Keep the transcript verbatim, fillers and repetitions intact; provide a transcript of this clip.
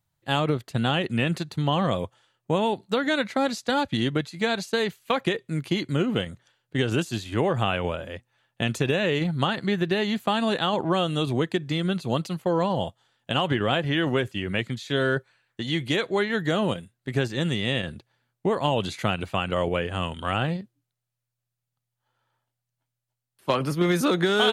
out of tonight and into tomorrow. Well, they're going to try to stop you, but you got to say, fuck it, and keep moving, because this is your highway. And today might be the day you finally outrun those wicked demons once and for all. And I'll be right here with you, making sure that you get where you're going, because in the end, we're all just trying to find our way home, right? Fuck, this movie's so good.